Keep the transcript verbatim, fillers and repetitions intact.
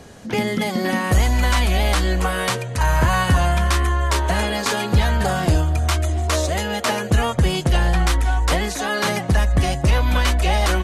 Piel de la arena y el mar. Ah, estaré soñando yo. Se ve tan tropical. El sol está que quema y quiero